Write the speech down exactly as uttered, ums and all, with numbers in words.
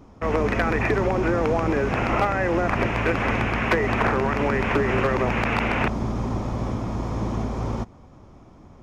Roeville County, Shooter one zero one is high left this space for runway three, Roeville.